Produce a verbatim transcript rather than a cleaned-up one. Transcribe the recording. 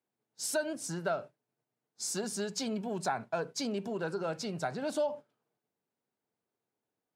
升值的实时进一步展呃进一步的这个进展，就是说